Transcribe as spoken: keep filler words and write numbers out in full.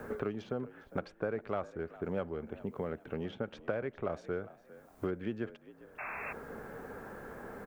elektronicznym na cztery klasy, w którym ja byłem, technikum elektroniczne, cztery klasy, były dwie dziewczyny.